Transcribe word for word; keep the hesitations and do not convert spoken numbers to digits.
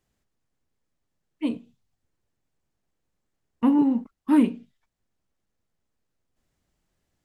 はい。おー、はい。